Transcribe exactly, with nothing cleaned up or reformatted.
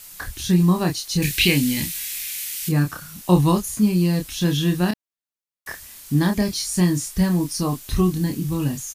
przyjmować cierpienie, jak owocnie je przeżywać, jak nadać sens temu, co trudne i bolesne.